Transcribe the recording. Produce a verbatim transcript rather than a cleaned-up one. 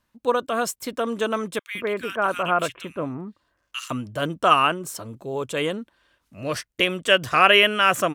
पुरतः स्थितं जनं च पेटिकातः रक्षितुम् अहं दन्तान् सङ्कोचयन् मुष्टिं च धारयन् आसम्।